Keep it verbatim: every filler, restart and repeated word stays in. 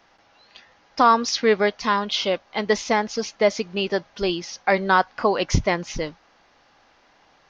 Toms River Township and the census-designated place are not coextensive.